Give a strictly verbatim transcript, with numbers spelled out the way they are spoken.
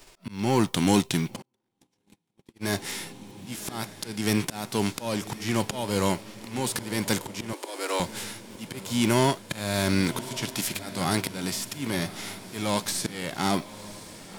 molto molto importante. Di fatto è diventato un po' il cugino povero, Mosca diventa il cugino povero di Pechino, ehm, questo è certificato anche dalle stime che l'Ocse ha